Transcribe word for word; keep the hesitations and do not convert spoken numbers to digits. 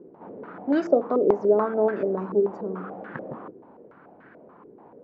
Mee Soto is well known in my hometown